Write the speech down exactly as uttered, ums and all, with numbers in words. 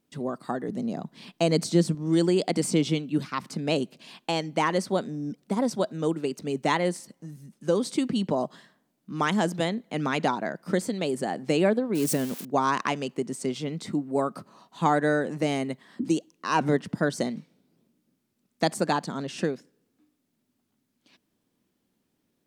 to work harder than you. And it's just really a decision you have to make. And that is what that is what motivates me. That is those two people, my husband and my daughter, Chris and Mesa, they are the reason why I make the decision to work harder than the average person. That's the God to honest truth.